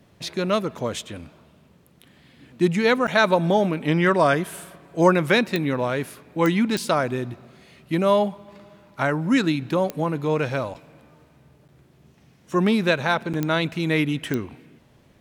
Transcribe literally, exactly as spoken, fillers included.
Ask you another question. Did you ever have a moment in your life or an event in your life where you decided, you know, I really don't want to go to hell? For me, that happened in nineteen eighty-two.